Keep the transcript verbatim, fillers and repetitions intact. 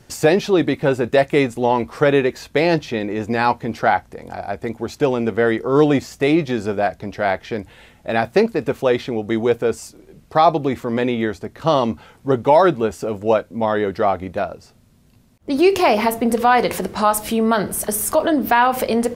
essentially because a decades-long credit expansion is now contracting. I, I think we're still in the very early stages of that contraction, and I think that deflation will be with us probably for many years to come, regardless of what Mario Draghi does. The U K has been divided for the past few months as Scotland vowed for independence